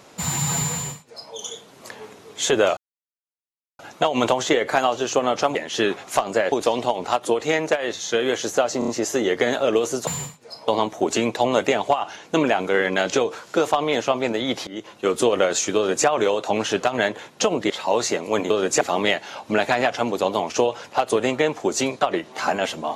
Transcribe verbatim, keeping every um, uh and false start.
是的。那我们同时也看到是说呢，川普是放在副总统，他昨天在十二月十四号星期四也跟俄罗斯总总统普京通了电话，那么两个人呢就各方面双边的议题有做了许多的交流，同时当然重点朝鲜问题的方面，我们来看一下川普总统说他昨天跟普京到底谈了什么。